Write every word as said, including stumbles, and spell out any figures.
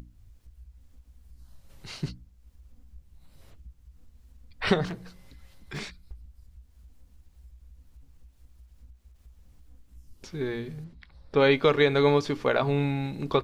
Sí. Tú ahí corriendo como si fueras un, un